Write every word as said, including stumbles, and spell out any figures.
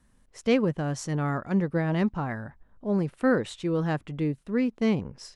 Stay with us in our underground empire. Only first you will have to do three things.